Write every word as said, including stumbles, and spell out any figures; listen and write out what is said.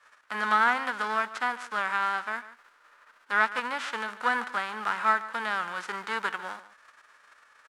In the mind of the Lord Chancellor, however, the recognition of Gwynplaine by Hardquanonne was indubitable.